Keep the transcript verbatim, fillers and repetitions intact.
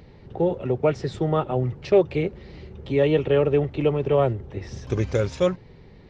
a lo cual se suma a un choque que hay alrededor de un kilómetro antes. Autopista del Sol.